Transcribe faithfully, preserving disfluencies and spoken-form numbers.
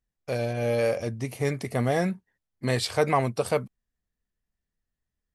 آه، اديك هنت كمان. ماشي، خد مع منتخب